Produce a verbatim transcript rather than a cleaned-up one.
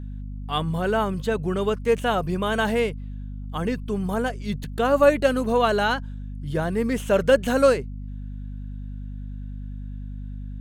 आम्हाला आमच्या गुणवत्तेचा अभिमान आहे आणि तुम्हाला इतका वाईट अनुभव आला याने मी सर्दच झालोय.